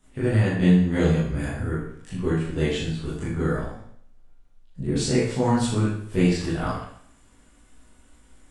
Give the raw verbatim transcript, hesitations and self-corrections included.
if it had been merely a matter of Edward's relations with the girl, I dare say Florence would have phased it out.